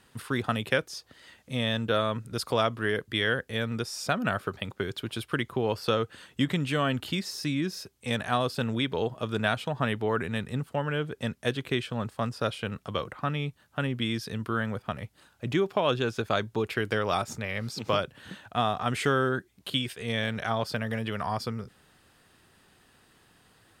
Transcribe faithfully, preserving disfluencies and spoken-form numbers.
free honey kits and um, this collab beer and this seminar for Pink Boots, which is pretty cool. So you can join Keith Sees and Allison Wiebel of the National Honey Board in an informative and educational and fun session about honey, honeybees, and brewing with honey. I do apologize if I butchered their last names, but uh, I'm sure Keith and Allison are going to do an awesome